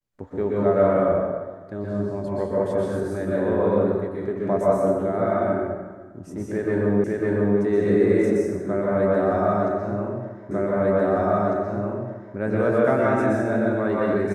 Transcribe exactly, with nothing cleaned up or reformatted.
Porque o cara tem umas propostas melhores, porque pelo passado do cara, e sim pelo, pelo interesse que o cara vai dar, então, o cara vai dar, então, o Brasil vai ficar mais, né? Não vai crescer.